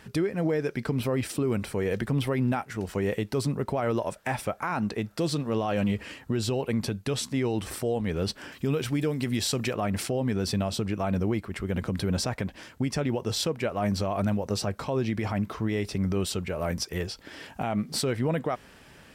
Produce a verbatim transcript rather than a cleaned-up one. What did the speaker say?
Do it in a way that becomes very fluent for you. It becomes very natural for you. It doesn't require a lot of effort, and it doesn't rely on you resorting to dusty old formulas. You'll notice we don't give you subject line formulas in our subject line of the week, which we're going to come to in a second. We tell you what the subject lines are and then what the psychology behind creating those subject lines is. Um, so if you want to grab